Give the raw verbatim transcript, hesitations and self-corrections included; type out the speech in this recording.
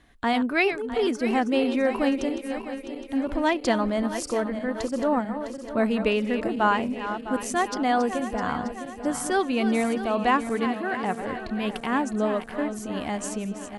I am greatly pleased to have made your acquaintance." And the polite gentleman escorted her to the door, where he bade her good-bye with such an elegant bow that Sylvia nearly fell backward in her effort to make as low a curtsy as seemed